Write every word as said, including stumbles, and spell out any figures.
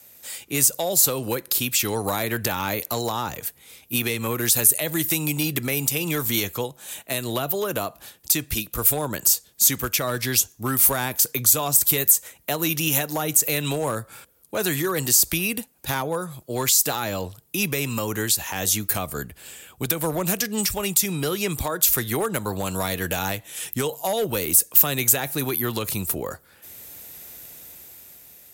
is also what keeps your ride or die alive. eBay Motors has everything you need to maintain your vehicle and level it up to peak performance. Superchargers, roof racks, exhaust kits, L E D headlights, and more. Whether you're into speed, power, or style, eBay Motors has you covered. With over one hundred twenty-two million parts for your number one ride or die, you'll always find exactly what you're looking for.